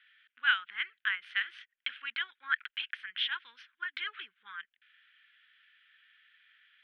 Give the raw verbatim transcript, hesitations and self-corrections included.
Well then, I says, if we don't want the picks and shovels, what do we want?